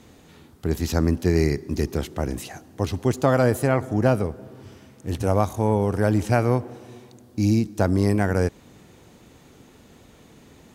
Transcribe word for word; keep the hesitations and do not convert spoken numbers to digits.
precisamente de, de transparencia. Por supuesto, agradecer al jurado el trabajo realizado y también agradecer